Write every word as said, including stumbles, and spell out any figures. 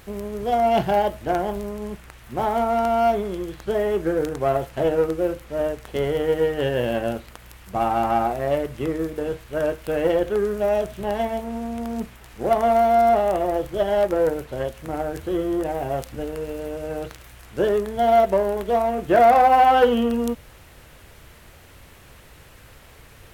that done. My Savior was held with a kiss by Judas, the traitorous man. Was ever such mercy as this? The rebels are joy.